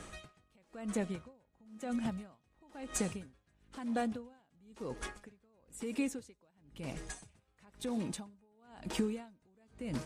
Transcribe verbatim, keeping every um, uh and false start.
객관적이고 공정하며 포괄적인 한반도와 미국 그리고 세계 소식과 함께 각종 정보와 교양, 오락 등